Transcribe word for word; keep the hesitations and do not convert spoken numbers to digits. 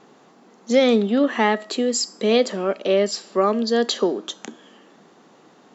Then you have to spatter it from the toad.